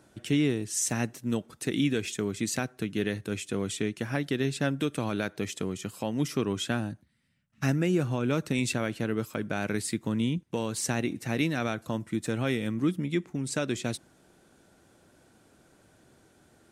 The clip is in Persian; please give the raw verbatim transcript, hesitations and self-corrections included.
که صد نقطه‌ای داشته باشی، صد تا گره داشته باشه که هر گرهش هم دو تا حالت داشته باشه، خاموش و روشن، همه ی حالات این شبکه رو بخوای بررسی کنی با سریع ترین ابر کامپیوترهای امروز میگه پانصد و شصت